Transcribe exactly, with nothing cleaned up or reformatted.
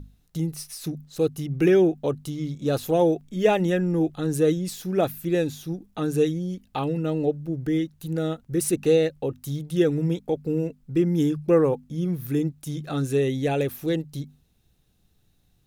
soti bleu oti yaswao iya nieno anzai su la filen su anzai auna ngobu be tina beseke oti die ngumi kokun be mie kplolo imvlenti anzai yale fuenti